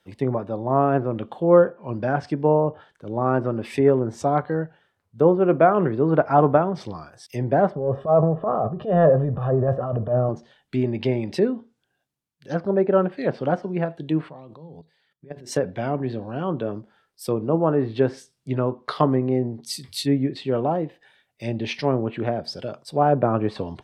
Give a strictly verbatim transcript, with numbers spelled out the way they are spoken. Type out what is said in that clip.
You think about the lines on the court, on basketball, the lines on the field in soccer. Those are the boundaries. Those are the out of bounds lines. In basketball, it's five on five. We can't have everybody that's out of bounds be in the game too. That's going to make it unfair. So that's what we have to do for our goals. We have to set boundaries around them so no one is just, you know, coming in to, to, you, to your life and destroying what you have set up. That's why a boundary is so important.